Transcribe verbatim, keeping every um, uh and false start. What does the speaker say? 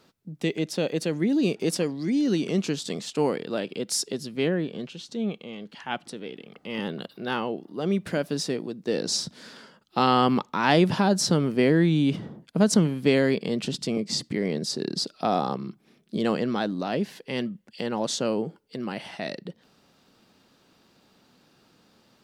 the, it's a it's a really it's a really interesting story. Like it's it's very interesting and captivating. And now let me preface it with this. Um, I've had some very I've had some very interesting experiences. Um, you know, in my life and and also in my head.